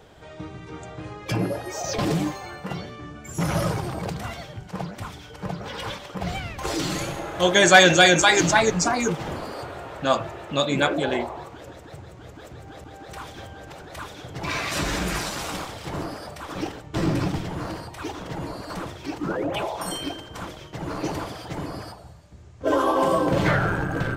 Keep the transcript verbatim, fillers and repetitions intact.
Okay, Zion, Zion, Zion, Zion, Zion. No, not enough really.